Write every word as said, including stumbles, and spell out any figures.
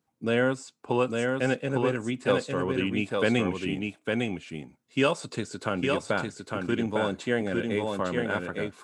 Layers, pullets, layers, and an innovative retail store with a unique vending machine. Unique vending machine. He also takes the time to give back, including volunteering at an egg farm in Africa.